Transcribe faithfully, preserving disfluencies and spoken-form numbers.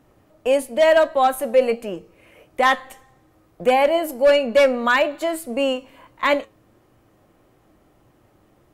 Is there a possibility that there is going, there might just be an